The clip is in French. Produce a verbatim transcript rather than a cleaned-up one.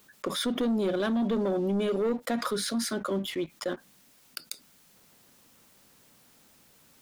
pour soutenir l'amendement numéro quatre cent cinquante-huit.